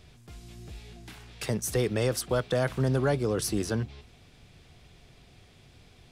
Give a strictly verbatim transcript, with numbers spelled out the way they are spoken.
Kent State may have swept Akron in the regular season,